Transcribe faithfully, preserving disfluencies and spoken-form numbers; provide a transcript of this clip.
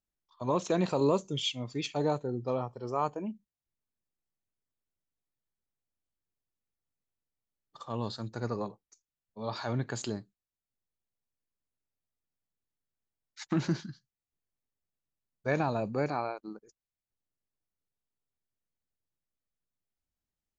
خلاص يعني خلصت، مش مفيش حاجة هتقدر هترزعها تاني؟ خلاص انت كده غلط. هو حيوان الكسلان. باين على باين على ال...